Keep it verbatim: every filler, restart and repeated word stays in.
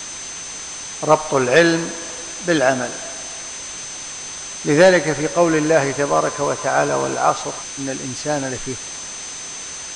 ربط العلم بالعمل. لذلك في قول الله تبارك وتعالى والعصر إن الإنسان لفي